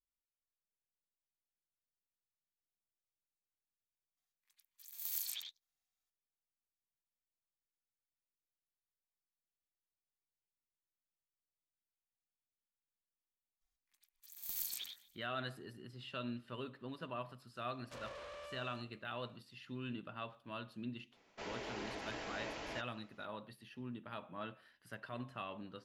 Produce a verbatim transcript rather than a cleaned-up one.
Ja, und es, es, es ist schon verrückt. Man muss aber auch dazu sagen, es hat auch sehr lange gedauert, bis die Schulen überhaupt mal, zumindest Deutschland, Österreich, Schweiz, hat sehr lange gedauert, bis die Schulen überhaupt mal das erkannt haben, dass